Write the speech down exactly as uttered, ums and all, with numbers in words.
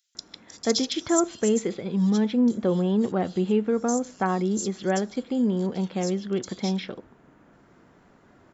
The digital space is an emerging domain where behavioral study is relatively new and carries great potential.